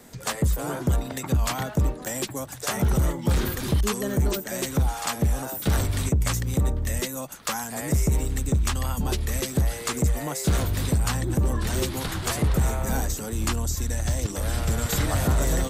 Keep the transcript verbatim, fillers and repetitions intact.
Throwing money, nigga, hard through the bankroll. Tank on money for the blue, nigga, bag up. I be on the flight, nigga, catch me in the dago. Riding in the city, nigga, you know how my day go. Niggas for myself, nigga, I ain't got no label. That's a big guy, shorty, you don't see the halo. You don't see the halo.